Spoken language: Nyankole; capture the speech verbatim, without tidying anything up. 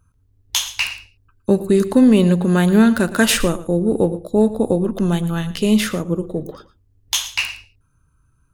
Okwikumi nikumanywa nka kashwa obu obukooko oburukumanywa nk'enshwa burikugwa.